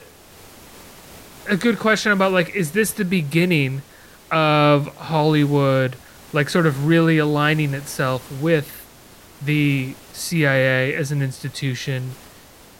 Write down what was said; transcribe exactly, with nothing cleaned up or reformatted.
a good question about, like, is this the beginning of Hollywood, like, sort of really aligning itself with the C I A as an institution